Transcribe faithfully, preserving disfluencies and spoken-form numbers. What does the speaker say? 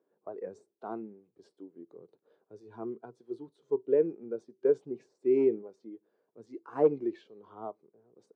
weil erst dann bist du wie Gott. Also sie haben, hat sie versucht zu verblenden, dass sie das nicht sehen, was sie, was sie eigentlich schon haben, ja, was